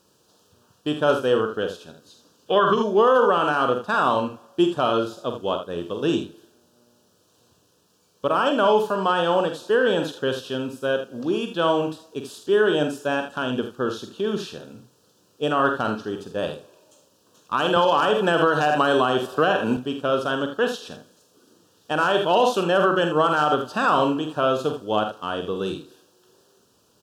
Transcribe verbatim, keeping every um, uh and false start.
because they were Christians, or who were run out of town because of what they believe. But I know from my own experience, Christians, that we don't experience that kind of persecution in our country today. I know I've never had my life threatened because I'm a Christian. And I've also never been run out of town because of what I believe.